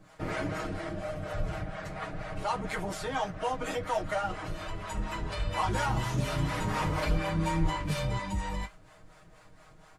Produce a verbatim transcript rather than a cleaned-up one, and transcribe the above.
Sabe que você é um pobre recalcado. Palhaço!